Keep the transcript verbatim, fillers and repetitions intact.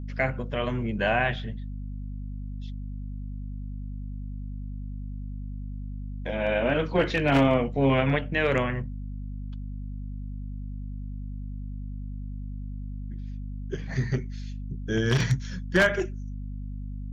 Ficar controlando a umidade. É, eu não curti não, pô, é muito neurônio. É, pior que